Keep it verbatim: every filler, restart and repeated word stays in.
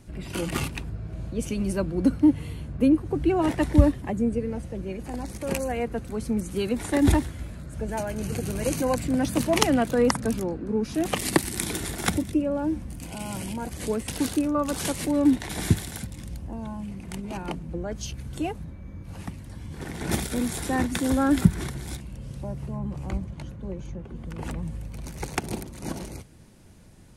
Пишу, если не забуду. Дыньку купила вот такую, один девяносто девять она стоила, этот восемьдесят девять центов. Сказала, не буду говорить, но в общем, на что помню, на то и скажу. Груши купила, морковь купила вот такую, яблочки Эльстар взяла, потом, что еще тут у меня?